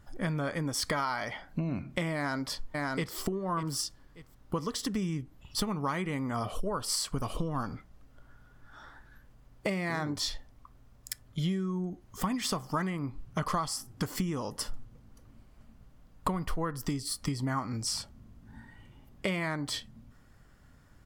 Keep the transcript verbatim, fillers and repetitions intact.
in the in the sky, mm. and and it forms it, it, what looks to be someone riding a horse with a horn. And mm. you find yourself running across the field, going towards these these mountains, and